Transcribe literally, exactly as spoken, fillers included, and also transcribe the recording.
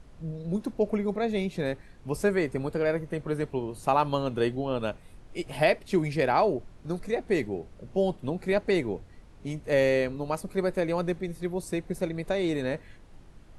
muito pouco ligam pra gente, né? Você vê, tem muita galera que tem, por exemplo, salamandra, iguana, e réptil em geral, não cria apego. Ponto, não cria apego. E, é, no máximo que ele vai ter ali é uma dependência de você, porque você alimenta ele, né?